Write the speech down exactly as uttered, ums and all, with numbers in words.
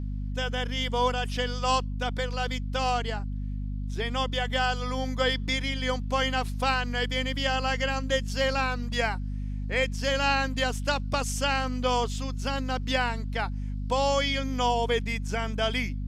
d'arrivo, ora c'è lotta per la vittoria. Zenobia Gallo lungo i birilli un po' in affanno e viene via la Grande Zelandia. E Zelandia sta passando su Zanna Bianca, poi il nove di Zandalì.